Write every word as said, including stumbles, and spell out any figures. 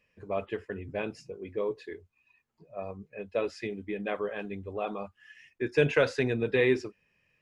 about different events that we go to. Um, and it does seem to be a never-ending dilemma. It's interesting, in the days of